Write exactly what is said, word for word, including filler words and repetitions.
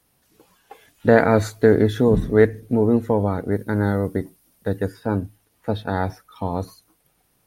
There are still issues with moving forward with anaerobic digestion, such as cost.